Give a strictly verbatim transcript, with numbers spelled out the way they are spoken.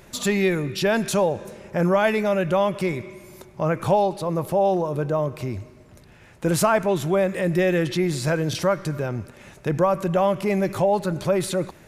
to you, gentle and riding on a donkey, on a colt, on the foal of a donkey. The disciples went and did as Jesus had instructed them. They brought the donkey and the colt and placed their